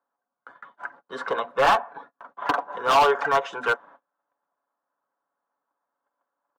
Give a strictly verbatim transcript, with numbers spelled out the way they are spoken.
Disconnect that, and all your connections are